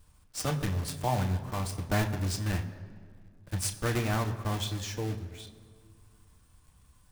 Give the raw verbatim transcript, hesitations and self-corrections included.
Something was falling across the back of his neck and spreading out across his shoulders.